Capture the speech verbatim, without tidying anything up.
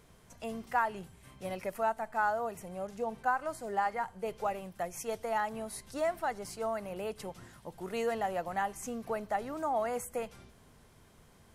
en Cali, y en el que fue atacado el señor John Carlos Olaya, de cuarenta y siete años, quien falleció en el hecho ocurrido en la Diagonal cincuenta y uno Oeste